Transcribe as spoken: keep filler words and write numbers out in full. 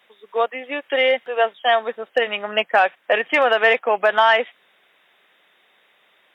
zgodaj zjutraj, tudi da začnemo v bistvu s treningom nekako, recimo, da bi rekel ob enajst.